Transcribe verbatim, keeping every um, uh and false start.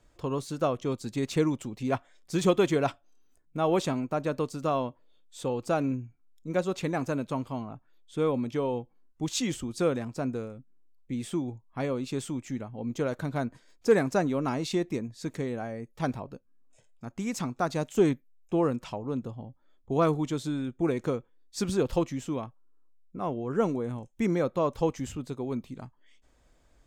头头是道就直接切入主题啦，直球对决啦。那我想大家都知道首战应该说前两战的状况啦，所以我们就不细数这两战的比数还有一些数据啦，我们就来看看这两战有哪一些点是可以来探讨的。那第一场大家最多人讨论的齁，不外乎就是布雷克是不是有偷局数啊？那我认为齁并没有到偷局数这个问题啦，